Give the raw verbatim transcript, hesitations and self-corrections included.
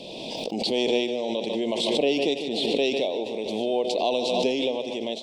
Om twee redenen, omdat ik weer mag spreken. Ik vind spreken over het woord, alles delen wat ik in mijn